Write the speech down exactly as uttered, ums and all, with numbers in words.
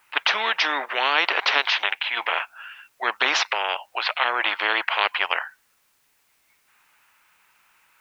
The tour drew wide attention in Cuba, where baseball was already very popular.